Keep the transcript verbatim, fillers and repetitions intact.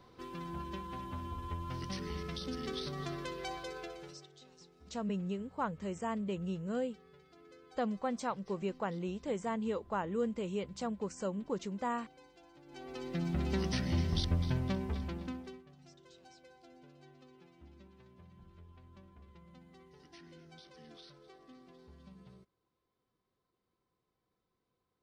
Cho mình những khoảng thời gian để nghỉ ngơi. Tầm quan trọng của việc quản lý thời gian hiệu quả luôn thể hiện trong cuộc sống của chúng ta.